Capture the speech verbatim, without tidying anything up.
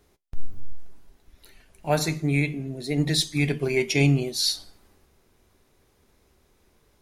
Isaac Newton was indisputably a genius.